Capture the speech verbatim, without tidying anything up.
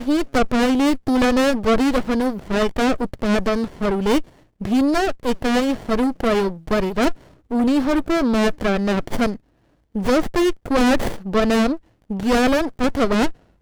यही तपाईले तुलना गरिरहनु भएका उत्पादनहरूले भिन्न एकाइहरू प्रयोग गरेर उनीहरूको मात्रा नाप्छन्। जस्तै क्वार्ट्ज बनाम ग्यालन अथवा